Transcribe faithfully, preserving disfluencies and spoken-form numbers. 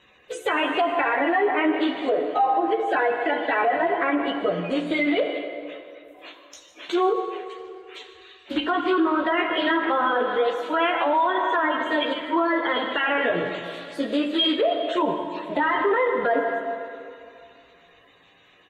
Sides are parallel and equal. Opposite sides are parallel and equal. This will be true. Because you know that in a uh, square all sides are equal and parallel. So this will be true. That means bus